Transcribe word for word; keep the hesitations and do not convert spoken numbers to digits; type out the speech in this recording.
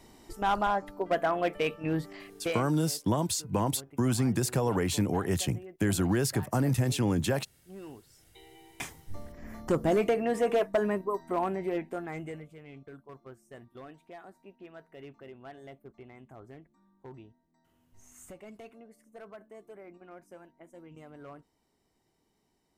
Firmness, lumps, bumps, bruising, discoloration, or itching. There's a risk of unintentional injection. तो पहली tech news है कि Apple MacBook pro ने जो एट और nine generation Intel core processor launch किया, उसकी कीमत करीब करीब one lakh fifty nine thousand होगी। सेकंड टेक न्यूज़ की तरफ बढ़ते हैं तो रेडमी नोट सेवन एस अब इंडिया में लॉन्च